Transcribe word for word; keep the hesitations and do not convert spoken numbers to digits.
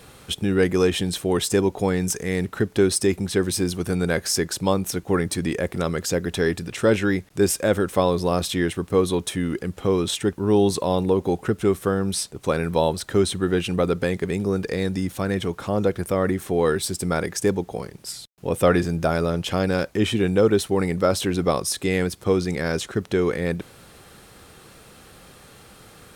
There's new regulations for stablecoins and crypto staking services within the next six months, according to the Economic Secretary to the Treasury. This effort follows last year's proposal to impose strict rules on local crypto firms. The plan involves co-supervision by the Bank of England and the Financial Conduct Authority for systematic stablecoins. Well, authorities in Dalian, China, issued a notice warning investors about scams posing as crypto and